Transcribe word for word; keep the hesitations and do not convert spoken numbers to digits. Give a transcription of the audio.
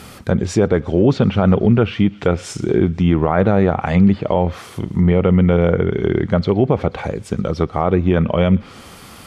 dann ist ja der große entscheidende Unterschied, dass die Rider ja eigentlich auf mehr oder minder ganz Europa verteilt sind. Also gerade hier in eurem